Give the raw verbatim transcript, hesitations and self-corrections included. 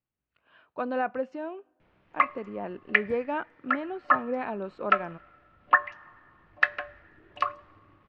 Cuando la presión arterial le llega menos sangre a los órganos,